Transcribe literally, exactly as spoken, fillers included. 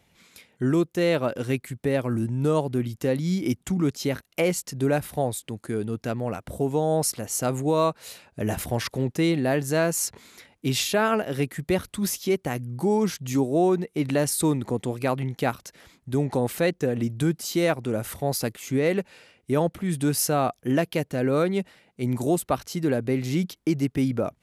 Lothaire récupère le nord de l'Italie et tout le tiers est de la France, donc euh, notamment la Provence, la Savoie, la Franche-Comté, l'Alsace. Et Charles récupère tout ce qui est à gauche du Rhône et de la Saône quand on regarde une carte. Donc en fait, les deux tiers de la France actuelle et en plus de ça, la Catalogne et une grosse partie de la Belgique et des Pays-Bas.